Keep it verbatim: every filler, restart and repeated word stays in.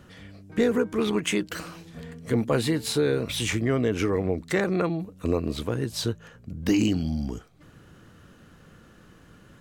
Первой прозвучит композиция, сочиненная Джеромом Керном. Она называется «Дым».